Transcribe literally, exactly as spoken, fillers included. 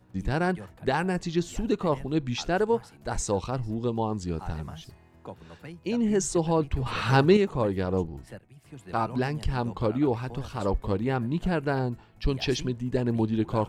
دیترن، در نتیجه سود کارخونه بیشتره و دست آخر حقوق ما هم زیادتر میشه. این حس و حال تو همه کارگرا بود. قبلا کمکاری و حتی خرابکاری هم میکردن، چون چشم دیدن مدیر کار